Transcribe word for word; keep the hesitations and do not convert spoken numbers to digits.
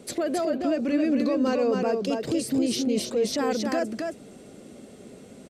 სხვადასხვაებრივი მდგომარეობა, კითხვის ნიშნის ქვეშ არ დგას.